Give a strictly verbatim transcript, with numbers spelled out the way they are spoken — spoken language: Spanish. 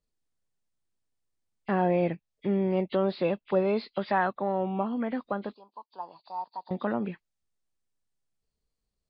A ver, mm, entonces puedes, o sea, como más o menos cuánto tiempo planeas quedarte acá en Colombia.